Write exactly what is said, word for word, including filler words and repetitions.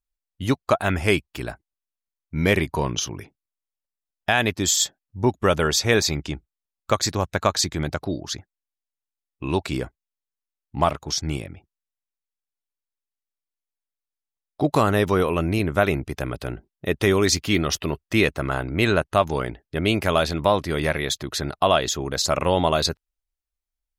Jukka M. Heikkilä. Merikonsuli. Äänitys Book Brothers Helsinki kaksituhattakaksikymmentäkuusi. Lukija Markus Niemi. Kukaan ei voi olla niin välinpitämätön, ettei olisi kiinnostunut tietämään, millä tavoin ja minkälaisen valtiojärjestyksen alaisuudessa roomalaiset